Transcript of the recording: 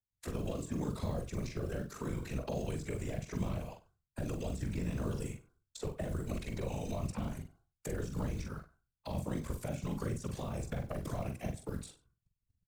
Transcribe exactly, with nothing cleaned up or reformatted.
For the ones who work hard to ensure their crew can always go the extra mile, and the ones who get in early so everyone can go home on time, there's Grainger, offering professional-grade supplies backed by product experts.